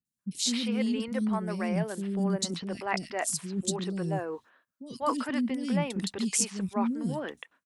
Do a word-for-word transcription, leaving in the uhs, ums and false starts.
If she had leaned upon the rail and fallen into the black depths of water below, what could have been blamed but a piece of rotten wood?